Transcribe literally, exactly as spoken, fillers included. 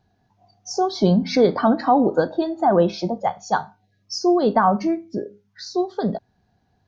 苏洵是唐朝武则天在位时的宰相，苏味道之子苏奋的。